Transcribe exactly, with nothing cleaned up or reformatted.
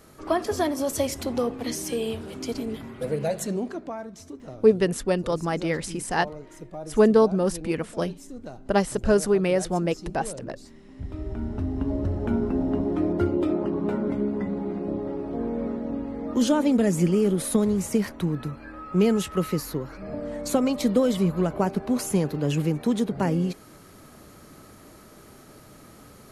Quantos anos você estudou para ser veterinário? Na verdade, você nunca para de estudar. We've been swindled, my dears, he said. Swindled most beautifully. But I suppose we may as well make the best of it. O jovem brasileiro sonha em ser tudo, menos professor. Somente dois vírgula quatro por cento da juventude do país